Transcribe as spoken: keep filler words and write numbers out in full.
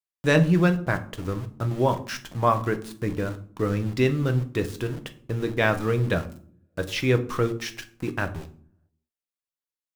Then he went back to them and watched Margaret's figure growing dim and distant in the gathering dusk as she approached the abbey.